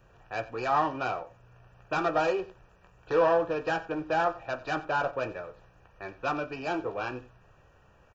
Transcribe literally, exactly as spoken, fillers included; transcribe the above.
as we all know. Some of these, too old to adjust themselves, have jumped out of windows, and some of the younger ones